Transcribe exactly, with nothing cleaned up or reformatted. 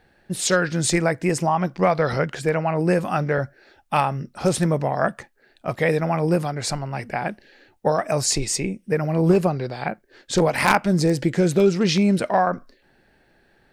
insurgency like the Islamic Brotherhood, because they don't want to live under um, Hosni Mubarak. Okay, they don't want to live under someone like that, or El-Sisi. They don't want to live under that. So what happens is, because those regimes are